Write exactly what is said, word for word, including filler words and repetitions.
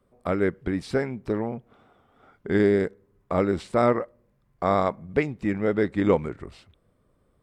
al epicentro eh, al estar a veintinueve kilómetros.